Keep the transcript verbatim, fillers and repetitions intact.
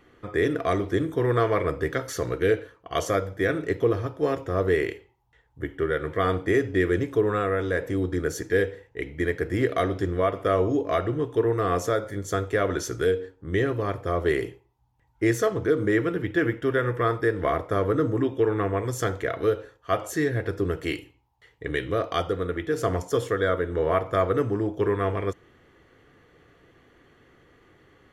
තෙන් අලුතින් කොරෝනා මරණ දෙකක් සමග ආසාදිතයන් එකොළහක් වාර්තා වේ. වික්ටෝරියානු ප්‍රාන්තයේ දෙවැනි කොරෝනා රැල්ල ඇති වූ දින සිට එක් දිනකදී අලුතින් වාර්තා වූ අඩුම කොරෝනා ආසාදිතයින් සංඛ්‍යාව ලෙසද මෙය වාර්තා වේ. ඒ සමග මේ වන විට වික්ටෝරියානු ප්‍රාන්තයෙන් වාර්තා වන මුළු කොරෝනා මරණ සංඛ්‍යාව හත්සිය හැට තුනකි. එමෙන්ම අද වන විට සමස්ත ඕස්ට්‍රේලියාවෙන්ම වාර්තා වන මුළු කොරෝනා මරණ